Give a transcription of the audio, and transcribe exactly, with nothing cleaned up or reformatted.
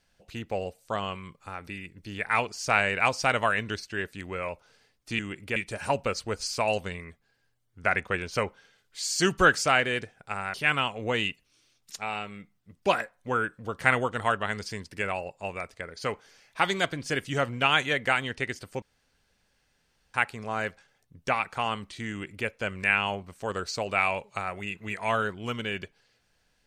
people from uh, the the outside outside of our industry, if you will, to get to help us with solving that equation. So super excited, uh, cannot wait. Um, but we're we're kind of working hard behind the scenes to get all all of that together. So having that been said, if you have not yet gotten your tickets to football hacking live dot com to get them now before they're sold out, uh, we we are limited